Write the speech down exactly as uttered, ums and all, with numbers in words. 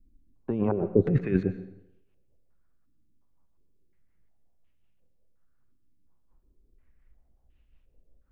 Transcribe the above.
Sim, ah, com certeza.